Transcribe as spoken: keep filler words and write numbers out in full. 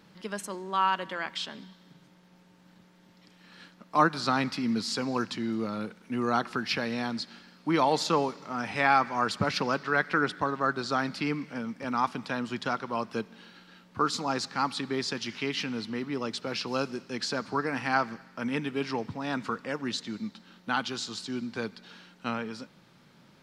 give us a lot of direction. Our design team is similar to uh, New Rockford Cheyenne's. We also uh, have our special ed director as part of our design team, and, and oftentimes we talk about that personalized competency-based education is maybe like special ed, except we're going to have an individual plan for every student, not just a student that uh, is